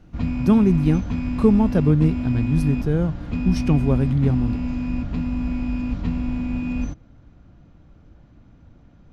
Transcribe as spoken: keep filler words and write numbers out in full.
dans les liens comment t'abonner à ma newsletter où je t'envoie régulièrement.